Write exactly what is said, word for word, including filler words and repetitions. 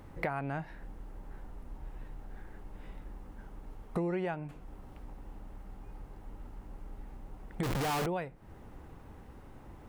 การนะรู้หรือยังหยุดยาวด้วย